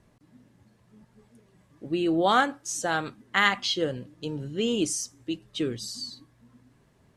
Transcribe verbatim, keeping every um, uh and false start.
We want some action in these pictures.